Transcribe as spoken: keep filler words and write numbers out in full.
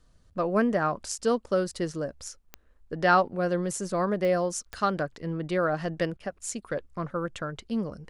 But one doubt still closed his lips, the doubt whether Missus Armadale's conduct in Madeira had been kept secret on her return to England.